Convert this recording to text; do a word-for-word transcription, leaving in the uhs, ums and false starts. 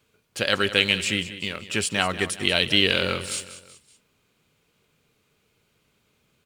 to everything, and she, you know, just now gets the idea of